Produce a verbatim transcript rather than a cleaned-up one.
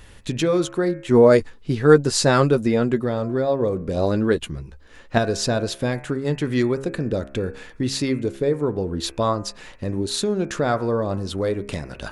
To Joe's great joy, he heard the sound of the Underground Railroad bell in Richmond, had a satisfactory interview with the conductor, received a favorable response, and was soon a traveler on his way to Canada.